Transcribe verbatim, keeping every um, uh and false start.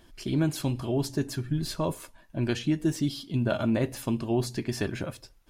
Clemens von Droste zu Hülshoff engagierte sich in der Annette von Droste Gesellschaft.